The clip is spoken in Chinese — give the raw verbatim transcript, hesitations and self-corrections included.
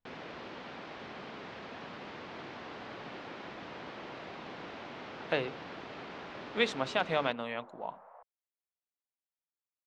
哎，为什么夏天要买能源股啊？